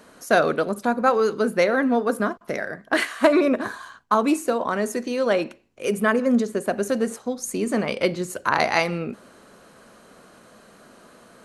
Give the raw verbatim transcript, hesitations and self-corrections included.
So let's talk about what was there and what was not there. I mean, I'll be so honest with you, like it's not even just this episode, this whole season. I, I just I I'm